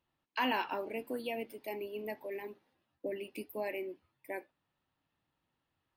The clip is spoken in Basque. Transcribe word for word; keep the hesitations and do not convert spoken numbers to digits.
Hala, aurreko hilabeteetan egindako lan politikoaren traktatzea da gaurkoa.